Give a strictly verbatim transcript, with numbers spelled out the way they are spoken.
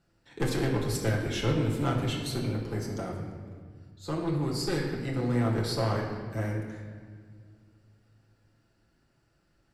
If they're able to stand, they should, and if not, they should sit in their place and daven. Someone who is sick could even lay on their side and